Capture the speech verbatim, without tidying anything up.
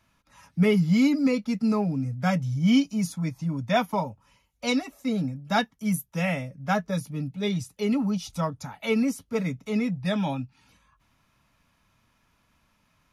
May he make it known that he is with you. Therefore, anything that is there that has been placed, any witch doctor, any spirit, any demon,